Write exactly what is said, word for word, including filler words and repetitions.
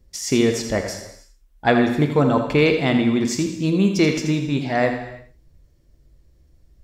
sales tax. I will click on OK, and you will see immediately we have